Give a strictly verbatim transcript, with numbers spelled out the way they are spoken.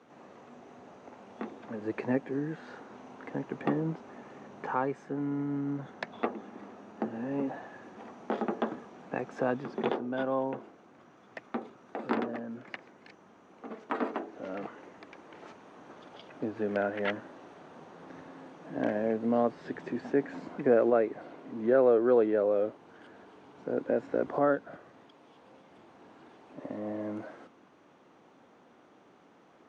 There's the connectors, connector pins, Tyson. Alright. Back side just got the metal. And then so let me zoom out here. Alright, there's the model six two six. Look at that light. Yellow, really yellow. So that's that part. And